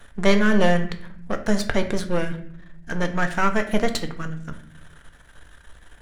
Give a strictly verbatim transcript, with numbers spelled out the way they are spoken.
Then I learned what those papers were, and that my father edited one of them.